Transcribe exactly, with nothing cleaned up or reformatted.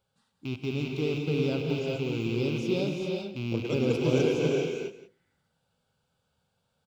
y tienen que pelear por su sobrevivencia, porque pero los poderes